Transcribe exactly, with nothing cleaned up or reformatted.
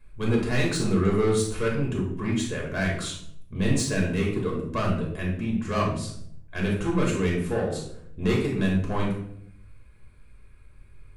When the tanks in the rivers threaten to breach their banks, men stand naked on the bund and beat drums, and if too much rain falls, naked men point